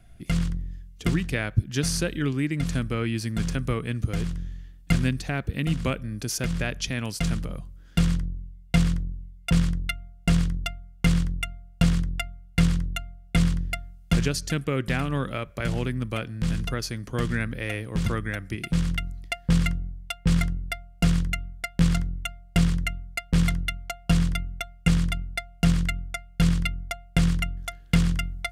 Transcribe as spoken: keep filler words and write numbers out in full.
To recap, just set your leading tempo using the tempo input, and then tap any button to set that channel's tempo. Adjust tempo down or up by holding the button and pressing Program A or Program B.